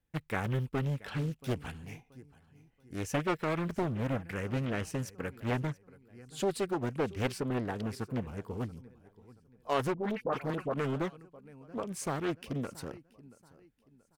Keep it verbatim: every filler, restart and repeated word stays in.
कानुन पनि खै के भन्ने। यसैका कारण त मेरो ड्राइभिङ लाइसेन्स प्रक्रियामा सोचेको भन्दा धेर समय लाग्न सक्ने भएको हो नि। अझ पनि पर्खनु पर्ने हुँदा मन साह्रै खिन्न छ।